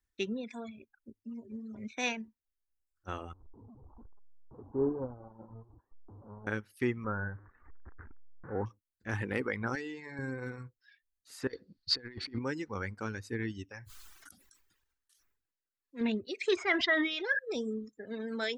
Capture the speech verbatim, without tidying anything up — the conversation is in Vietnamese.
Chính vậy thôi, cũng muốn xem. Ờ. Chứ, ơ, ờ, phim mà ủa, à, hồi nãy bạn nói, ơ, se series phim mới nhất mà bạn coi là series gì ta? Mình ít khi xem series lắm, mình, ừm, mới